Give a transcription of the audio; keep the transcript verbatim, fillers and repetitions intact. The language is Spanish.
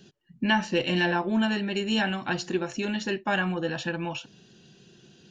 Nace en la laguna del Meridiano a estribaciones del páramo de Las Hermosas.